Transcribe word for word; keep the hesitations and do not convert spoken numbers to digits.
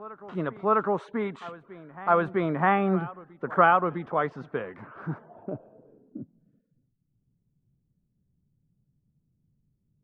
in a political speech, I was being hanged, the crowd would be twice as big.